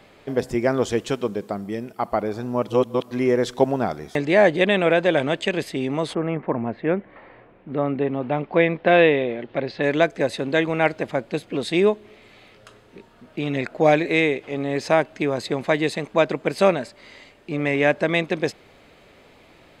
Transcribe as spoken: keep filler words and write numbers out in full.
Investigan los hechos donde también aparecen muertos dos líderes comunales. El día de ayer en horas de la noche recibimos una información donde nos dan cuenta de, al parecer, la activación de algún artefacto explosivo, y en el cual eh, en esa activación fallecen cuatro personas. Inmediatamente empezamos